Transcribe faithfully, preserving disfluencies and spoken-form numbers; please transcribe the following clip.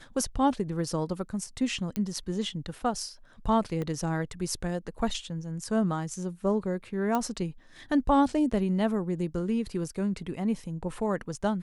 was partly the result of a constitutional indisposition to fuss, partly a desire to be spared the questions and surmises of vulgar curiosity, and partly that he never really believed he was going to do anything before it was done.